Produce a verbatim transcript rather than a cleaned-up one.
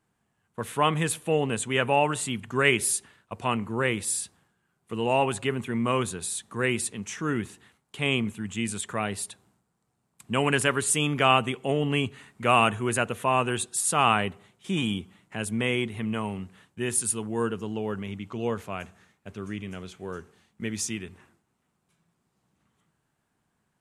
For from his fullness we have all received grace upon grace. For the law was given through Moses. Grace and truth came through Jesus Christ. No one has ever seen God, the only God who is at the Father's side. He has made him known. This is the word of the Lord. May he be glorified at the reading of his word. You may be seated.